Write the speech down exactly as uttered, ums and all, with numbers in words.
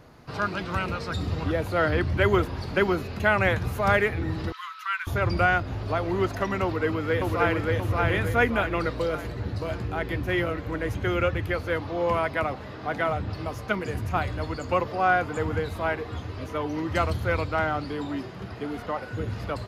Turn things around that second quarter. Yes, sir. It, they was they was kind of excited and we were trying to set them down. Like when we was coming over, they was excited. They, was excited. they didn't say nothing on the bus, but I can tell you when they stood up, they kept saying, "Boy, I got a, I got a, my stomach is tight." Now with the butterflies, and they was excited. And so when we got to settle down, then we then we started putting stuff.